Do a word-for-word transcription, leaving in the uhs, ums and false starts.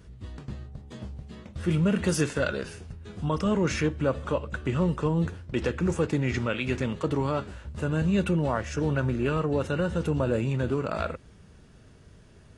في المركز الثالث مطار الشيب لابكوك بهونغ كونغ بتكلفة إجمالية قدرها ثمانية وعشرين مليار وثلاثة ملايين دولار.